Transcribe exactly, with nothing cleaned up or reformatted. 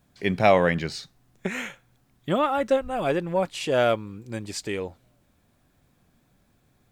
in Power Rangers? You know what? I don't know. I didn't watch um, Ninja Steel.